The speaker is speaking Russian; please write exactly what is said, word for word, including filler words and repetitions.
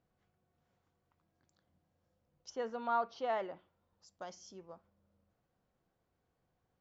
все замолчали спасибо